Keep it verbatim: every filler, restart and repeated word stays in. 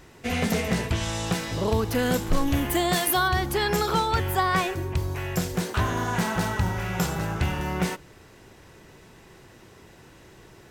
Rote Punkte sollten rot sein.